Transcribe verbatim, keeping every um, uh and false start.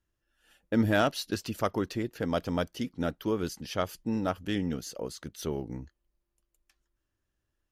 Im Herbst ist die Fakultät für Mathematik-Naturwissenschaften nach Vilnius ausgezogen.